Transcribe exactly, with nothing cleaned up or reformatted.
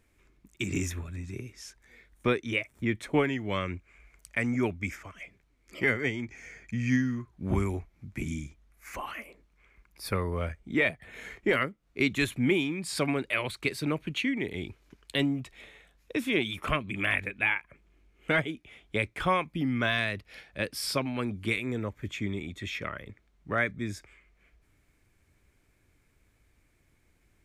it is what it is. But yeah, you're twenty-one and you'll be fine. You know what I mean? You will be fine. So, uh, yeah, you know, it just means someone else gets an opportunity. And, if you know, you can't be mad at that, right? You can't be mad at someone getting an opportunity to shine, right? Because